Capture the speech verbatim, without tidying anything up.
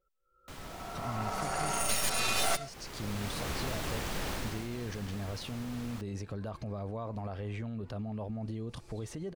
qui vont sortir en fait des jeunes générations, des écoles d'art qu'on va avoir dans la région, notamment Normandie et autres, pour essayer